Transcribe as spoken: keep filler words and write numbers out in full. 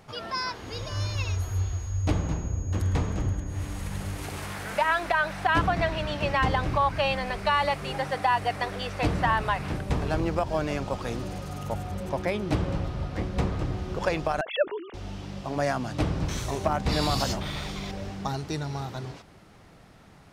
Kita, bilis! Daang-daang sako ng hinihinalang cocaine na nagkalat dito sa dagat ng Eastern Samar. Alam niyo ba kung ano yung cocaine? Co cocaine? Cocaine para pang mayaman. Ang party ng mga kano. Panty ng mga kano.